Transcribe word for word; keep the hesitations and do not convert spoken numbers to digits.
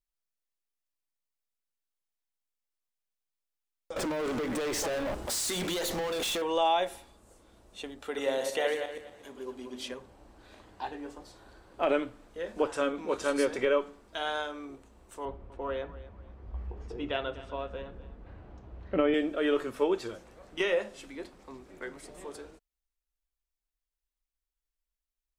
Tomorrow's a big day, Stan. C B S Morning Show live. Should be pretty uh, scary. Hopefully it'll be a good show. Adam, your thoughts? Adam, yeah. What time? What time do you have to get up? Um, four four a m To be down at five a m And are you are you looking forward to it? Yeah, should be good. I'm very much looking forward to it.